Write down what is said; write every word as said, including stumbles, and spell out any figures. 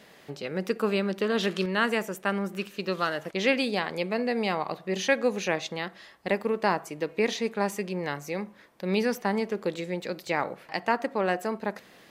My tylko wiemy tyle, że gimnazja zostaną zlikwidowane. Jeżeli ja nie będę miała od pierwszego września rekrutacji do pierwszej klasy gimnazjum, to mi zostanie tylko dziewięć oddziałów. Etaty polecą praktycznie.